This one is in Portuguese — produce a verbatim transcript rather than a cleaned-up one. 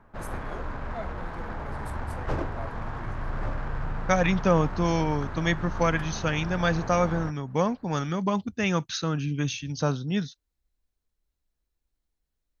Cara, então, eu tô, tô meio por fora disso ainda, mas eu tava vendo no meu banco, mano. Meu banco tem a opção de investir nos Estados Unidos.